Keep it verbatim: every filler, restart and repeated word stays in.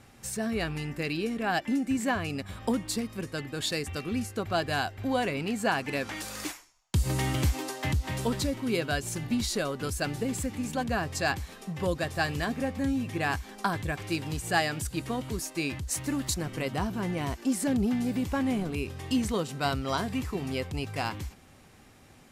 Sajam interijera InDesign od četvrtog do šestog listopada u Areni Zagreb. Očekuje vas više od osamdeset izlagača, bogata nagradna igra, atraktivni sajamski popusti, stručna predavanja i zanimljivi paneli. Izložba mladih umjetnika.